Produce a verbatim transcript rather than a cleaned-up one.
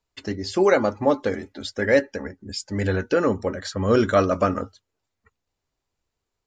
Ühtegi suuremat motoüritust ega ettevõtmist, millele Tõnu poleks oma õlga alla pannud.